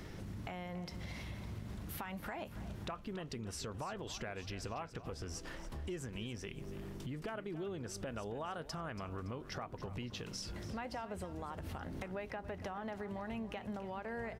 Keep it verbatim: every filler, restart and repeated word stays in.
and find prey. Documenting the survival strategies of octopuses isn't easy. You've got to be willing to spend a lot of time on remote tropical beaches. My job is a lot of fun. I'd wake up at dawn every morning, get in the water,